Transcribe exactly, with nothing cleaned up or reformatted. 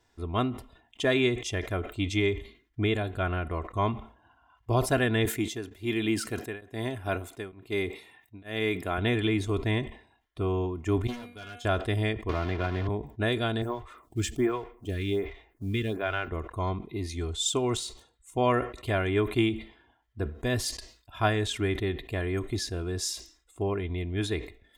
Month जाइए checkout कीजिए मेरा गाना डॉट कॉम। बहुत सारे नए फीचर्स भी रिलीज़ करते रहते हैं, हर हफ्ते उनके नए गाने रिलीज़ होते हैं। तो जो भी आप गाना चाहते हैं, पुराने गाने हो, नए गाने हो, कुछ भी हो, जाइए मेरा गाना dot com is your source for karaoke, the best highest rated karaoke service for Indian music.